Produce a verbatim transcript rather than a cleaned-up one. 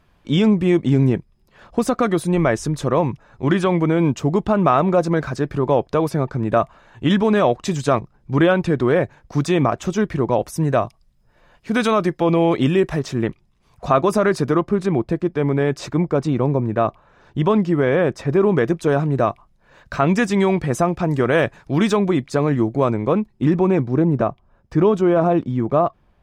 이응비읍 이응님, 호사카 교수님 말씀처럼 우리 정부는 조급한 마음가짐을 가질 필요가 없다고 생각합니다. 일본의 억지 주장, 무례한 태도에 굳이 맞춰줄 필요가 없습니다. 휴대전화 뒷번호 일일팔칠님, 과거사를 제대로 풀지 못했기 때문에 지금까지 이런 겁니다. 이번 기회에 제대로 매듭져야 합니다. 강제징용 배상 판결에 우리 정부 입장을 요구하는 건 일본의 무례입니다. 들어줘야 할 이유가